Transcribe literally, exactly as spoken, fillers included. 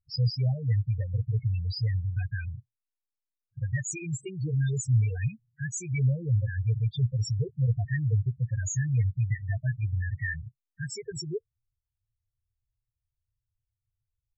sosial dan tidak berkemanusiaan di Batam. Redaksi Insting Jurnalis menilai, aksi demo yang berakhir ricuh tersebut merupakan bentuk kekerasan yang tidak dapat dibenarkan. Aksi tersebut